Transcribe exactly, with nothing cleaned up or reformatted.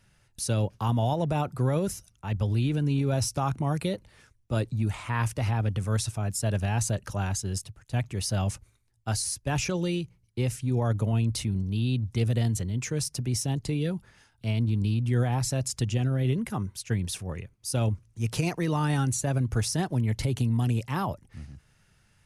So I'm all about growth. I believe in the U S stock market, but you have to have a diversified set of asset classes to protect yourself, especially if you are going to need dividends and interest to be sent to you, and you need your assets to generate income streams for you. So you can't rely on seven percent when you're taking money out. Mm-hmm.